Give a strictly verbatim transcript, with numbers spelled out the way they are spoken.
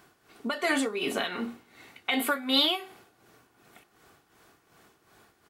but there's a reason. And for me,